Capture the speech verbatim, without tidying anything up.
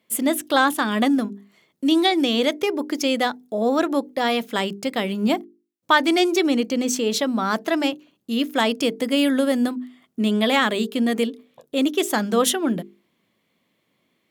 Business class ആണെന്നും നിങ്ങൾ നേരത്തെ ബുക്ക് ചെയ്ത ഓവർബുക്ക്ഡ് ആയ ഫ്ലൈറ്റ് കഴിഞ്ഞ് പതിനഞ്ച് മിനിറ്റിന് ശേഷം മാത്രമേ ഈ ഫ്ലൈറ്റ് എത്തുകയുള്ളൂവെന്നും നിങ്ങളെ അറിയിക്കുന്നതിൽ എനിക്ക് സന്തോഷമുണ്ട്.